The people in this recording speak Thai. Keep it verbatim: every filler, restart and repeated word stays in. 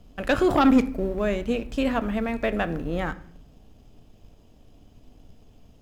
มันก็คือความผิดกูเว้ยที่ที่ทำให้แม่งเป็นแบบนี้อ่ะ